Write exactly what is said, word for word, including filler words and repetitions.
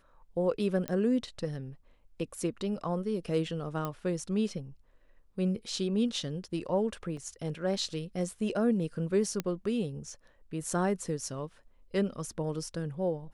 or even allude to him, excepting on the occasion of our first meeting, when she mentioned the old priest and Rashleigh as the only conversable beings, besides herself, in Osbaldistone Hall.